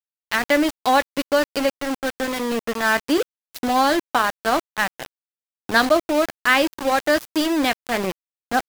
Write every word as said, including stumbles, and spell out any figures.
Atom is odd because electron, proton and neutron are the small parts of atom. Number four, ice, water, steam, naphthalene. Now